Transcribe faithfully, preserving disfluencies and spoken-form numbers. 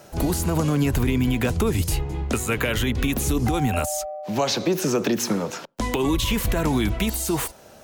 Вкусного, но нет времени готовить? Закажи пиццу Доминос. Ваша пицца за тридцать минут. Получи вторую пиццу в